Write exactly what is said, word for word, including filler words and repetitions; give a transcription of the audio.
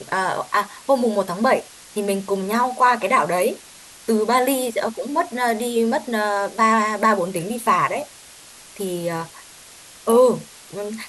à, à, hôm mùng một tháng bảy thì mình cùng nhau qua cái đảo đấy. Từ Bali ờ, cũng mất ờ, đi mất ờ, ba ba bốn tiếng đi phà đấy. Thì ờ, ừ, ừ,